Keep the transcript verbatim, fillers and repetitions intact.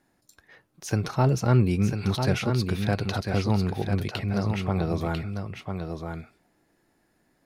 Zentrales Anliegen Zentrales muss der Schutz Anliegen gefährdeter Personengruppen wie Kinder und Schwangere sein.